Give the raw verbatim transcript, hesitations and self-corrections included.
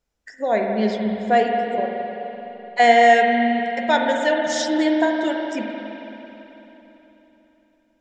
que dói mesmo, feio que dói. Ahm, epá, mas é um excelente ator, tipo,